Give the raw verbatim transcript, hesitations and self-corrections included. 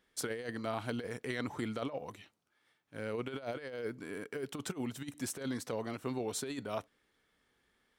egna eller enskilda lag. Och det där är ett otroligt viktigt ställningstagande från vår sida.